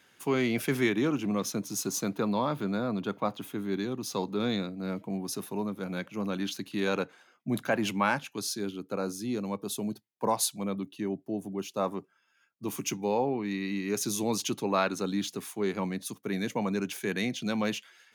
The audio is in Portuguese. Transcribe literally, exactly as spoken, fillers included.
Foi em fevereiro de mil novecentos e sessenta e nove, né, no dia quatro de fevereiro, Saldanha, né, como você falou, né, Werneck, jornalista que era muito carismático, ou seja, trazia, era uma pessoa muito próxima, né, do que o povo gostava do futebol, e esses onze titulares, a lista foi realmente surpreendente, de uma maneira diferente, né, mas